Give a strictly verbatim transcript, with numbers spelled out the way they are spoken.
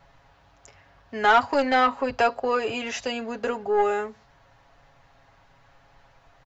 нахуй нахуй такой или что-нибудь другое